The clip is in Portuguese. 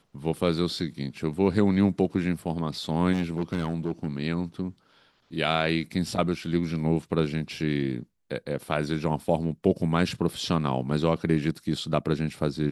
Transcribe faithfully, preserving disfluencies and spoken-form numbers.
Vou fazer o seguinte, eu vou reunir um pouco de informações, vou criar um documento, e aí, quem sabe eu te ligo de novo para a gente é, é, fazer de uma forma um pouco mais profissional, mas eu acredito que isso dá para a gente fazer